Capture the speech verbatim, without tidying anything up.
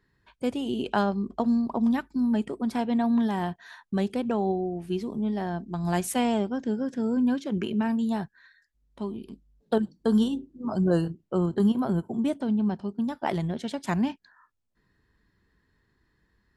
Thế thì ờm, ông ông nhắc mấy tụi con trai bên ông là mấy cái đồ ví dụ như là bằng lái xe rồi các thứ các thứ nhớ chuẩn bị mang đi nha. Thôi tôi tôi nghĩ mọi người ừ tôi nghĩ mọi người cũng biết thôi nhưng mà thôi cứ nhắc lại lần nữa cho chắc chắn ấy.